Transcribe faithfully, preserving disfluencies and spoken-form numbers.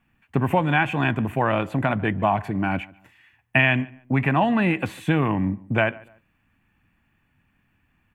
to perform the national anthem before a, some kind of big boxing match. And we can only assume that